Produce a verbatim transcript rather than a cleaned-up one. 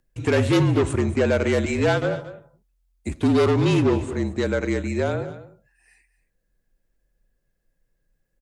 distrayendo frente a la realidad, estoy dormido frente a la realidad,